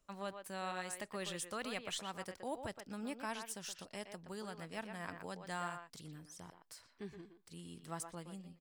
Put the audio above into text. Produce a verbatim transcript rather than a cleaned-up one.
Вот э, из такой же истории я пошла в этот опыт, но мне кажется, что это было, наверное, года три назад. Три, два с половиной.